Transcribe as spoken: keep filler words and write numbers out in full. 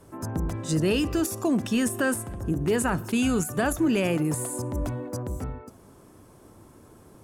Direitos, conquistas e desafios das mulheres.